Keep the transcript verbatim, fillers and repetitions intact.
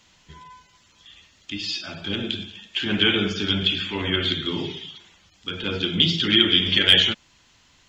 This happened three hundred seventy-four years ago, but as the mystery of the incarnation